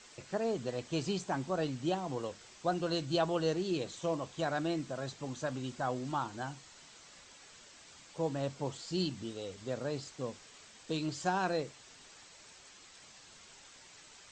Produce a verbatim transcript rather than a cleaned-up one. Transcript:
E credere che esista ancora il diavolo quando le diavolerie sono chiaramente responsabilità umana? Come è possibile, del resto, pensare